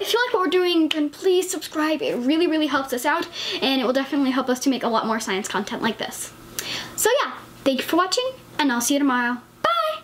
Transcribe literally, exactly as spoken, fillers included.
if you like what we're doing, then please subscribe. It really, really helps us out, and it will definitely help us to make a lot more science content like this. So yeah, thank you for watching, and I'll see you tomorrow.